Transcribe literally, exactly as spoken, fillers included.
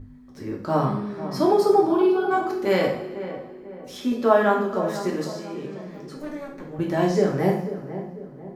というか、そもそも森がなくてヒートアイランド化をしてるし、そこでやっぱ森大事だよね